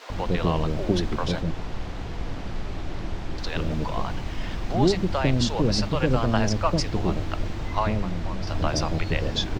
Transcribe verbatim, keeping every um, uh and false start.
potilaalla kuusi prosenttia mukaan. Vuosittain Suomessa todetaan lähes kaksituhatta aivoinfarktia tai sappiteensyöpää.